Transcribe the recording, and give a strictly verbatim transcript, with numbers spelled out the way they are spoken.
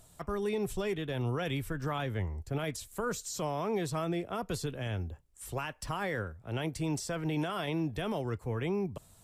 Properly inflated and ready for driving. Tonight's first song is on the opposite end. Flat Tire, a nineteen seventy-nine demo recording.